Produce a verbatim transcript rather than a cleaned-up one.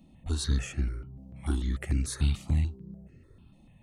position where you can safely